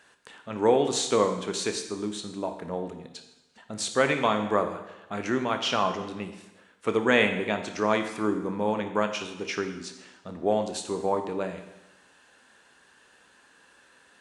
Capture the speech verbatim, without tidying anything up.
and rolled a stone to assist the loosened lock in holding it. And spreading my umbrella, I drew my charge underneath, for the rain began to drive through the moaning branches of the trees and warned us to avoid delay.